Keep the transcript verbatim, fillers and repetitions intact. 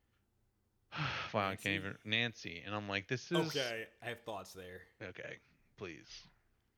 Wow, I can't even Nancy, and I'm like, this is okay. I have thoughts there. Okay, please.